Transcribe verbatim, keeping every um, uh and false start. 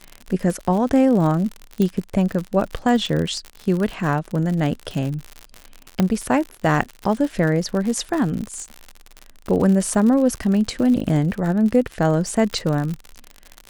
because all day long he could think of what pleasures he would have when the night came. And besides that, all the fairies were his friends. But when the summer was coming to an end, Robin Goodfellow said to him,